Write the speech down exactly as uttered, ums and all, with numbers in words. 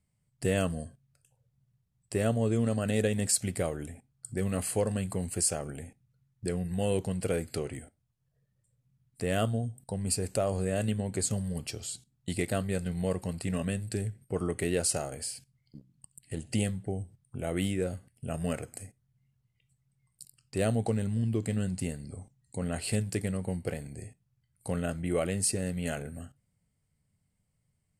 Te amo. Te amo de una manera inexplicable, de una forma inconfesable, de un modo contradictorio. Te amo con mis estados de ánimo que son muchos y que cambian de humor continuamente por lo que ya sabes. El tiempo, la vida, la muerte. Te amo con el mundo que no entiendo, con la gente que no comprende, con la ambivalencia de mi alma.